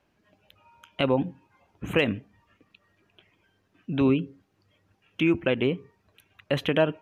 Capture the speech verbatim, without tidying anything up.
এবং ফ্রেম। দুই, টিউব লাইটে স্টেটার